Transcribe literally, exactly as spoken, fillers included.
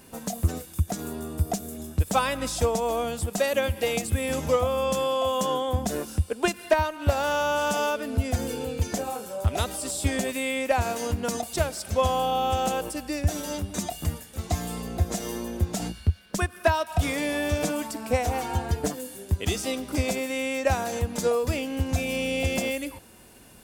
To find the shores where better days will grow. But without loving you, I'm not so sure that I will know just what to do. Without you to care, it isn't clear that I am going